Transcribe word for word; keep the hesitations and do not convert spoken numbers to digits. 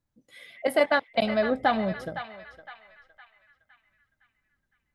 Ese también me gusta mucho.